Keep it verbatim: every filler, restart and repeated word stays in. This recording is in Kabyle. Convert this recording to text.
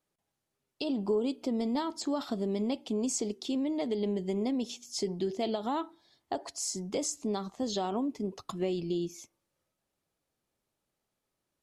Ilguritmen-a ttwaxedmen akken iselkimen ad lemden amek tetteddu talɣa akked tseddast neɣ tajerrumt n teqbaylit.